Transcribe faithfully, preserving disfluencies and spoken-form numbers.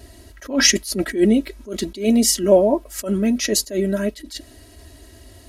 Torschützenkönig wurde Denis Law von Manchester United.